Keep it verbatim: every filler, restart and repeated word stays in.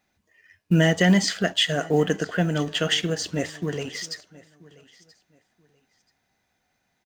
Mayor Dennis Fletcher ordered the criminal Joshua Smith released.